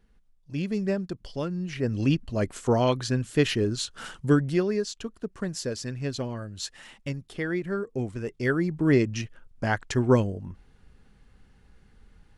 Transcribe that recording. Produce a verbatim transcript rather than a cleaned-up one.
Leaving them to plunge and leap like frogs and fishes, Virgilius took the princess in his arms and carried her over the airy bridge back to Rome.